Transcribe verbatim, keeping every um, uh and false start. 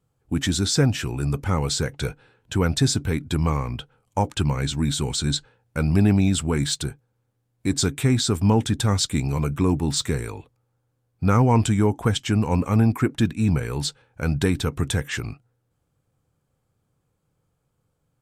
which is essential in the power sector to anticipate demand, optimize resources, and minimize waste. It's a case of multitasking on a global scale. Now on to your question on unencrypted emails and data protection.